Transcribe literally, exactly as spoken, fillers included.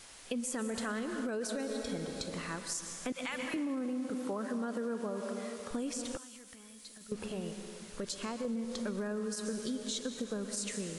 In summertime, Rose Red attended to the house, and every morning before her mother awoke, placed by her bed a bouquet, which had in it a rose from each of the rose trees.